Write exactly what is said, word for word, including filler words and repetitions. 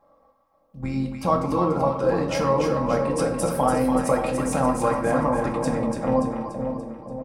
We talked a little bit about the intro, and like it's a, it's a fine, it's like it sounds like them. I don't think it's any. I don't,